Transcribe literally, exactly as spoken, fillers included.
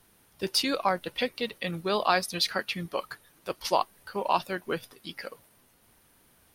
The two are depicted in Will Eisner's cartoon book, "The Plot", co-authored with Eco.